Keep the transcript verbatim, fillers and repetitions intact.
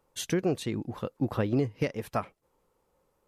støtten til Ukra- Ukraine herefter.